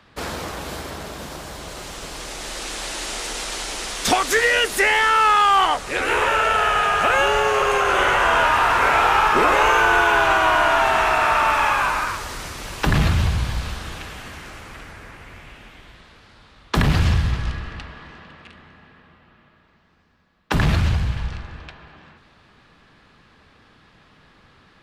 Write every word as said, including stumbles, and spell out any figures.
突入せよ。